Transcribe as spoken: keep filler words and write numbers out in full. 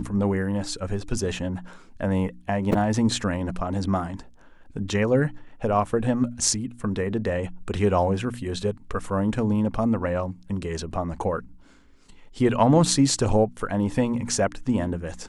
from the weariness of his position and the agonizing strain upon his mind. The jailer had offered him a seat from day to day, but he had always refused it, preferring to lean upon the rail and gaze upon the court. He had almost ceased to hope for anything except the end of it,